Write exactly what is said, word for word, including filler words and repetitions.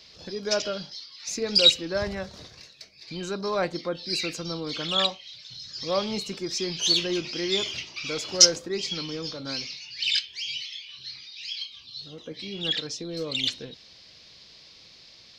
Ребята, всем до свидания. Не забывайте подписываться на мой канал. Волнистики всем передают привет. До скорой встречи на моем канале. Вот такие у меня красивые волнистые.